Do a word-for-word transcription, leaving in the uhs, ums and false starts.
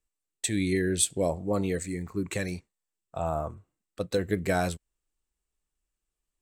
two years. Well, one year if you include Kenny. Um, but they're good guys.